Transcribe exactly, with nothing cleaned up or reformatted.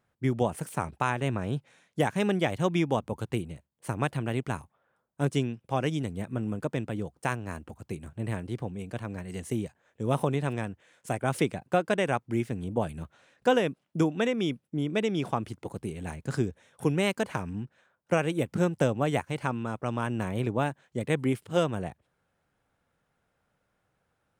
บิลบอร์ดสักสามป้ายได้ไหมอยากให้มันใหญ่เท่าบิลบอร์ดปกติเนี่ยสามารถทำได้หรือเปล่าเอาจริงพอได้ยินอย่างเงี้ยมันมันก็เป็นประโยคจ้างงานปกติเนาะในฐานะที่ผมเองก็ทำงานเอเจนซี่อ่ะหรือว่าคนที่ทำงานสายกราฟิกอ่ะก็ก็ได้รับบรีฟอย่างนี้บ่อยเนาะก็เลยดูไม่ได้มีมีไม่ได้มีความผิดปกติอะไรก็คือคุณแม่ก็ถามรายละเอียดเพิ่มเติมว่าอยากให้ทำมาประมาณไหนหรือว่าอยากได้บรีฟเพิ่มมาแหละ